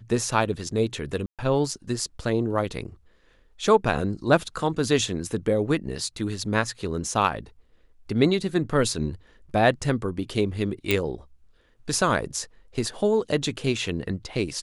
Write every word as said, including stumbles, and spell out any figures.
this side of his nature that impels this plain writing. Chopin left compositions that bear witness to his masculine side. Diminutive in person, bad temper became him ill. Besides, his whole education and taste